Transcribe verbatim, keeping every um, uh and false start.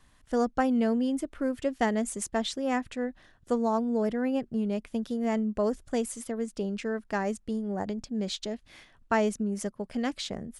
Philip by no means approved of Venice, especially after the long loitering at Munich, thinking that in both places there was danger of Guy's being led into mischief by his musical connections.